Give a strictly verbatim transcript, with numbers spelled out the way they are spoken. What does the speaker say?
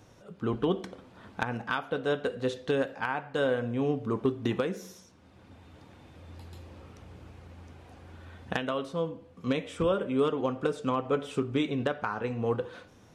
Bluetooth, and after that just add the new Bluetooth device, and also make sure your OnePlus Nord Buds should be in the pairing mode.